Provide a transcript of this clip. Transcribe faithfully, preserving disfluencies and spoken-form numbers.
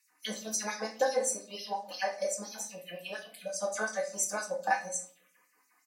El funcionamiento del silbido bucal es menos comprendido que los otros registros vocales.